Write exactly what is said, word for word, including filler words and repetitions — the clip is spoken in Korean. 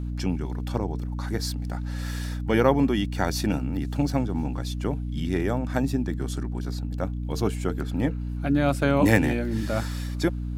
집중적으로 털어보도록 하겠습니다. 뭐 여러분도 익히 아시는 이 통상 전문가시죠. 이혜영 한신대 교수를 모셨습니다. 어서 오십시오, 교수님. 안녕하세요. 네네. 이혜영입니다. 지금